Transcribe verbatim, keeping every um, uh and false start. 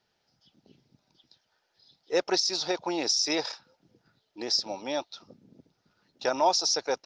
É preciso reconhecer, nesse momento, que a nossa secretária